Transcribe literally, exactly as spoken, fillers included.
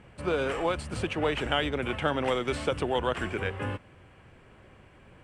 The, what's the situation? How are you going to determine whether this sets a world record today?